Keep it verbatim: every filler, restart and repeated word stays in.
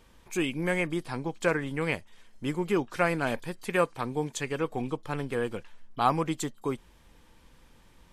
주 익명의 미 당국자를 인용해 미국이 우크라이나에 패트리엇 방공체계를 공급하는 계획을 마무리 짓고 있다.